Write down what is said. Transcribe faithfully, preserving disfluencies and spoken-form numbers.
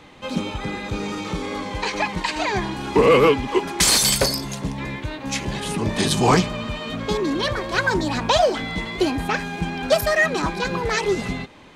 Cine sunteți voi? Pe mine mă cheamă Mirabella, însă e sora mea, o cheamă Maria.